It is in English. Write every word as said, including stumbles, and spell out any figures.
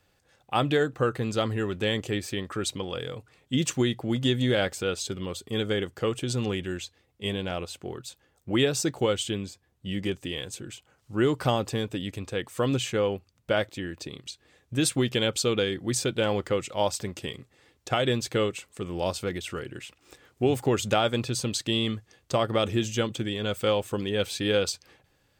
I'm Derek Perkins. I'm here with Dan Casey and Chris Maleo. Each week, we give you access to the most innovative coaches and leaders in and out of sports. We ask the questions, you get the answers. Real content that you can take from the show back to your teams. This week in episode eight, we sit down with Coach Austin King, tight ends coach for the Las Vegas Raiders. We'll, of course, dive into some scheme, talk about his jump to the N F L from the F C S,